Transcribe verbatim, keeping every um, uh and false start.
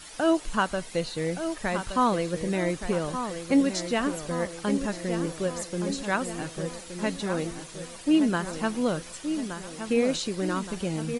"Oh, Papa Fisher!" oh, cried Papa Polly Fisher. with a merry oh, peal, Polly in which Jasper, unpuckering his lips from the Strauss effort, had joined. "We must have looked." Here she went off again.